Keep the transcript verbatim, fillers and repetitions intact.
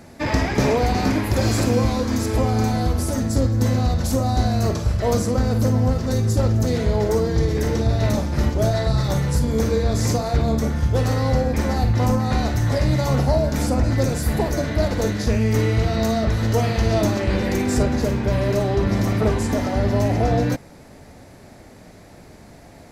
All these crimes, they took me on trial. I was laughing when they took me away. Yeah. Well, I'm to the asylum in an old black Mariah. Ain't on home, sonny, but it's fucking better than jail. Well, it ain't such a bad old place to have a home.